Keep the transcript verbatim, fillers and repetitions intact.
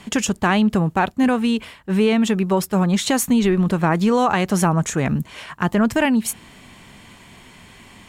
Čo, čo tajím tomu partnerovi, viem, že by bol z toho nešťastný, že by mu to vadilo a ja to zamlčujem. A ten otvorený